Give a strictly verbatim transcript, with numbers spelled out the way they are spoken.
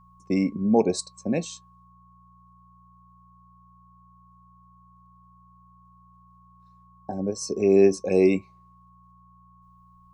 the modest finish. And this is a